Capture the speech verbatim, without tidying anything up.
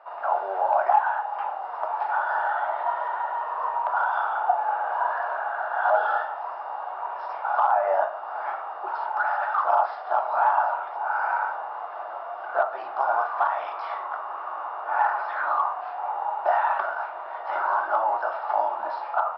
Through battle, they will know the fullness of